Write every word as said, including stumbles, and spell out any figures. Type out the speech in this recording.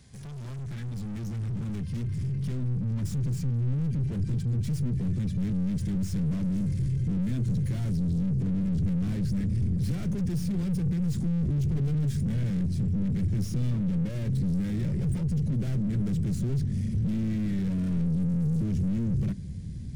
Então, agora teremos um mês lembrando aqui, que é um, um assunto assim, muito importante, muitíssimo importante mesmo. A gente tem observado um aumento de casos de problemas renais, né? Já aconteceu antes apenas com os problemas, né, tipo hipertensão, diabetes, né? E a, e a falta de cuidado mesmo das pessoas. E uh, de dois mil para